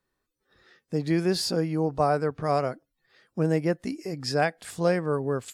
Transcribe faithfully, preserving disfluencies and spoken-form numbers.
They do this so you will buy their product. When they get the exact flavor we're